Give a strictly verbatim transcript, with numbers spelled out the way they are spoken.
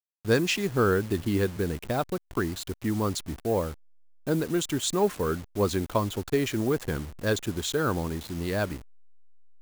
Then she heard that he had been a Catholic priest a few months before, and that Mister Snowford was in consultation with him as to the ceremonies in the abbey.